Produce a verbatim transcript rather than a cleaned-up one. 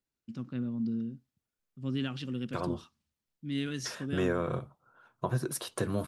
le temps quand même avant de avant d'élargir le Carrément. répertoire. Mais ouais, c'est trop bien. Mais euh, en fait, ce qui est tellement